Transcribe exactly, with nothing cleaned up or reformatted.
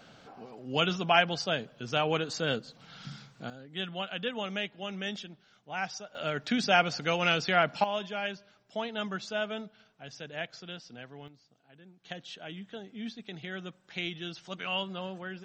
What does the Bible say? Is that what it says? Uh, again, one, I did want to make one mention last or two Sabbaths ago when I was here. I apologize. Point number seven, I said Exodus, and everyone's. I didn't catch. I you can, usually can hear the pages flipping. Oh no, where's